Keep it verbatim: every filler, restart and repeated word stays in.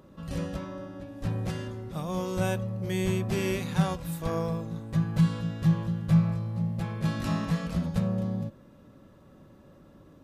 Oh, let me be helpful.